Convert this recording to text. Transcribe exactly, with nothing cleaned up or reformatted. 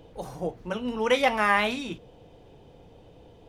โอ้โหมันรู้ได้ยังไง